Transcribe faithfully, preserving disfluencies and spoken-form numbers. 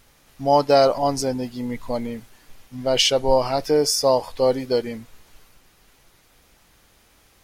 ما در آن زندگی می کنیم و شباهت ساختاری داریم.